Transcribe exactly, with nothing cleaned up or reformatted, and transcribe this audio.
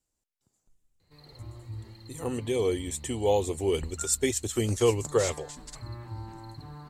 The armadillo used two walls of wood, with the space between filled with gravel.